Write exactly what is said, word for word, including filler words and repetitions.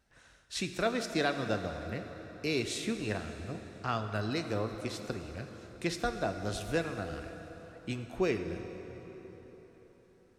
Si travestiranno da donne e si uniranno a un'allegra orchestrina che sta andando a svernare in quel